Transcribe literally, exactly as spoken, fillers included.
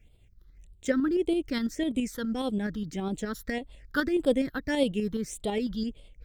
चमड़ी दे कैंसर दी संभावना दी जांच आस्तै कदें कदें हटाए गेदे स्टाई गी